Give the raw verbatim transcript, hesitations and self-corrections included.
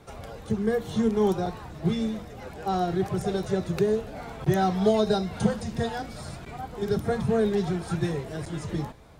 To make you know that we are represented here today, there are more than twenty Kenyans in the French Foreign Legion today as we speak.